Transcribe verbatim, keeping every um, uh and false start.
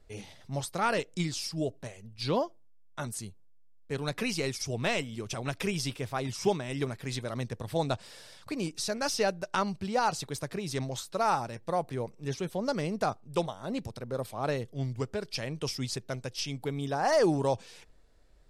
mostrare il suo peggio, anzi, per una crisi è il suo meglio, cioè una crisi che fa il suo meglio, una crisi veramente profonda. Quindi se andasse ad ampliarsi questa crisi e mostrare proprio le sue fondamenta, domani potrebbero fare un due per cento sui settantacinquemila euro.